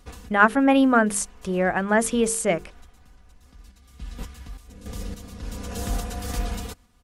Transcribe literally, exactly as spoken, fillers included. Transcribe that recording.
Not for many months, dear, unless he is sick.